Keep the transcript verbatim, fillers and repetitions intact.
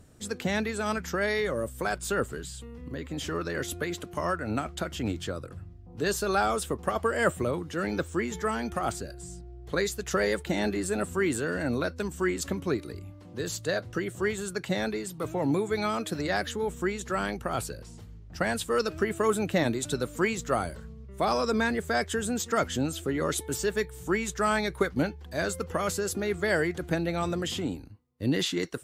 The candies on a tray or a flat surface, making sure they are spaced apart and not touching each other. This allows for proper airflow during the freeze-drying process. Place the tray of candies in a freezer and let them freeze completely. This step pre-freezes the candies before moving on to the actual freeze-drying process. Transfer the pre-frozen candies to the freeze dryer. Follow the manufacturer's instructions for your specific freeze-drying equipment, as the process may vary depending on the machine. Initiate the